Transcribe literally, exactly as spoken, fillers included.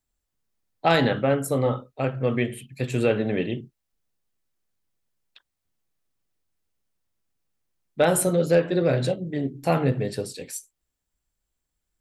Aynen, ben sana aklıma bir birkaç özelliğini vereyim. Ben sana özellikleri vereceğim. Bir tahmin etmeye çalışacaksın.